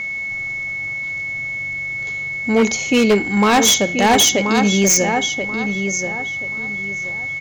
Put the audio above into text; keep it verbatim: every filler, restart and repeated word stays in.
мультфильм маша даша и лиза